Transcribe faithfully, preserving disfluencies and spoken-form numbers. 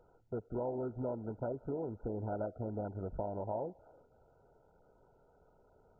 This Rollers Non-Invitational and seeing how that came down to the final hole.